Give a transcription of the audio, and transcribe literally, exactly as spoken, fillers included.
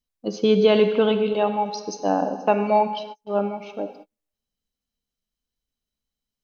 essayer d'y aller plus régulièrement parce que ça, ça me manque. C'est vraiment chouette.